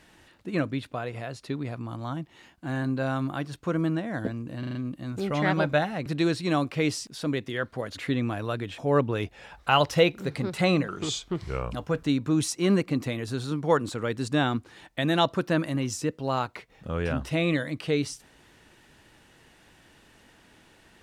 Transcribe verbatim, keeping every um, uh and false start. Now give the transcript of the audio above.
You know, Beachbody has too. We have them online, and um, I just put them in there and and, and throw them in my bag. To do is, you know, in case somebody at the airport's treating my luggage horribly, I'll take the containers. yeah. I'll put the Boosts in the containers. This is important, so write this down. And then I'll put them in a Ziploc oh, yeah. container in case